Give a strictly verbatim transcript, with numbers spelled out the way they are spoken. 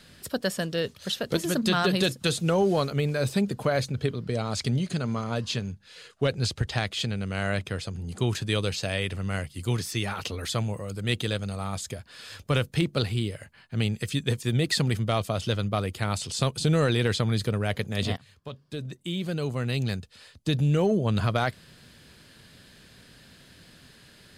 Let's put this into perspective. This but, is a man d- d- d- does no one, I mean, I think the question that people will be asking, you can imagine witness protection in America or something. You go to the other side of America, you go to Seattle or somewhere, or they make you live in Alaska. But if people here, I mean, if you if they make somebody from Belfast live in Ballycastle, some, sooner or later somebody's going to recognise yeah. you. But did, even over in England, did no one have access?